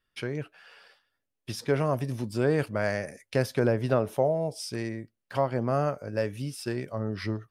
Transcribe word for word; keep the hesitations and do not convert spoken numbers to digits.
Puis ce que j'ai envie de vous dire, ben, qu'est-ce que la vie dans le fond? C'est carrément, la vie, c'est un jeu.